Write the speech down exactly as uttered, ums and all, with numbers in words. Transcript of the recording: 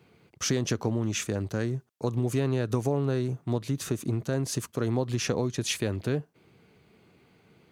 przyjęcie Komunii Świętej, odmówienie dowolnej modlitwy w intencji, w której modli się Ojciec Święty,